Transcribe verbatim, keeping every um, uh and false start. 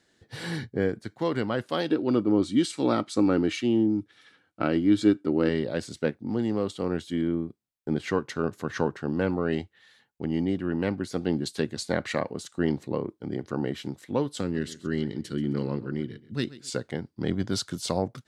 Uh, to quote him, I find it one of the most useful apps on my machine. I use it the way I suspect many most owners do in the short term for short-term memory. When you need to remember something, just take a snapshot with screen float, and the information floats on your screen until you no longer need it. Wait a second, maybe this could solve the